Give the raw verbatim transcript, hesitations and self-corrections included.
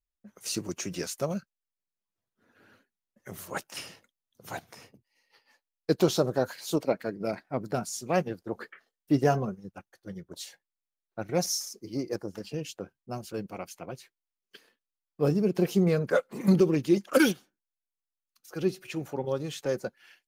всего чудесного. Вот, вот. Это то же самое, как с утра, когда об нас с вами вдруг физиономии так кто-нибудь раз, и это означает, что нам с вами пора вставать. Владимир Трохименко, добрый день. Скажите, почему Формула один считается